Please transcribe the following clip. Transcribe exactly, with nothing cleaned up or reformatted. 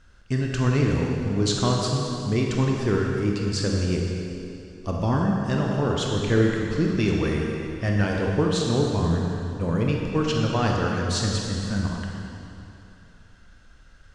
In a tornado in Wisconsin, May twenty-third, eighteen seventy-eight, a barn and a horse were carried completely away, and neither horse nor barn, nor any portion of either, have since been found.